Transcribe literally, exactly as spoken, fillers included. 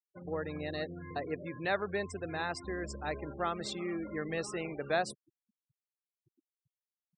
sporting in it. Uh, if you've never been to the Masters, I can promise you you're missing the best